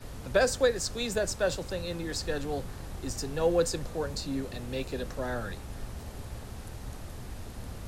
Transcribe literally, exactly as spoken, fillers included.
The best way to squeeze that special thing into your schedule is to know what's important to you and make it a priority.